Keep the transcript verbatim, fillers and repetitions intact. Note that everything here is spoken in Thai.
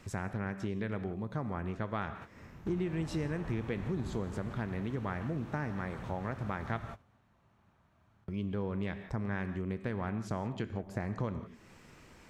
สาธารณจีนได้ระบุเมื่อค่ำวานนี้ครับว่าอินโดนีเซียนั้นถือเป็นหุ้นส่วนสำคัญในนโยบายมุ่งใต้ใหม่ของรัฐบาลครับอินโดเนี่ยทำงานอยู่ในไต้หวัน สองจุดหก แสนคน